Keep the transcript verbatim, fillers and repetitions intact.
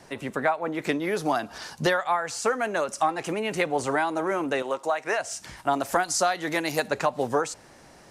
If you forgot one, you can use one. There are sermon notes on the communion tables around the room. They look like this. And on the front side, you're going to hit the couple verses.